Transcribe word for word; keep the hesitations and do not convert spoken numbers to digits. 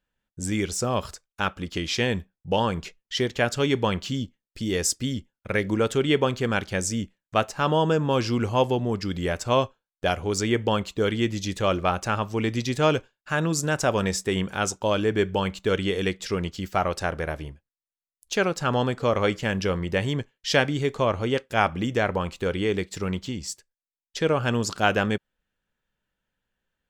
زیرساخت، اپلیکیشن، بانک، شرکت‌های بانکی، پی اس پی، رگولاتوری بانک مرکزی و تمام ماژول‌ها و موجودیت‌ها در حوزه بانکداری دیجیتال و تحول دیجیتال هنوز نتوانسته ایم از قالب بانکداری الکترونیکی فراتر برویم. چرا تمام کارهایی که انجام می‌دهیم شبیه کارهای قبلی در بانکداری الکترونیکی است؟ چرا هنوز قدم